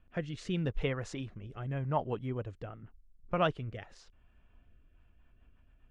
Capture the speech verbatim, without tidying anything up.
Had you seen the peer receive me, I know not what you would have done, but I can guess.